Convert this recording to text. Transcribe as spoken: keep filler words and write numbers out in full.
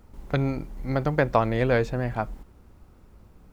มันมันต้องเป็นตอนนี้เลยใช่ไหมครับ